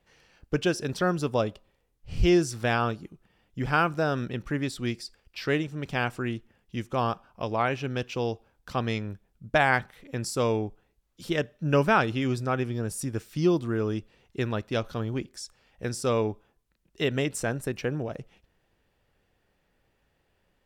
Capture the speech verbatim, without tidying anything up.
But just in terms of like his value, you have them in previous weeks trading for McCaffrey. You've got Elijah Mitchell coming back. And so he had no value. He was not even going to see the field really in like the upcoming weeks. And so it made sense. They trade him away.